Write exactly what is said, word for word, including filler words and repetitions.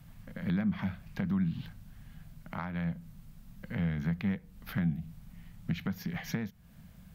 لمحة تدل على ذكاء فني، مش بس إحساس.